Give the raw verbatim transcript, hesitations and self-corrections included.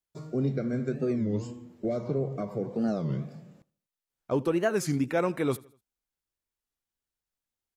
únicamente tuvimos cuatro, afortunadamente. Autoridades indicaron que los